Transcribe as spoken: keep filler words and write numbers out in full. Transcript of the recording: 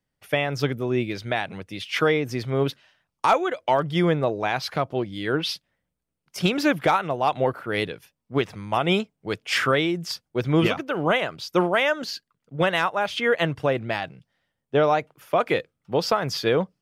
Fans look at the league as Madden with these trades, these moves. I would argue in the last couple years, teams have gotten a lot more creative with money, with trades, with moves. Yeah. Look at the Rams. The Rams went out last year and played Madden. They're like, fuck it. We'll sign Sue.